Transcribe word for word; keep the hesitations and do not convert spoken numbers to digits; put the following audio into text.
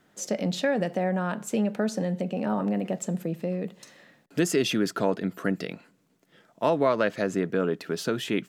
to ensure that they're not seeing a person and thinking, oh, I'm going to get some free food. This issue is called imprinting. All wildlife has the ability to associate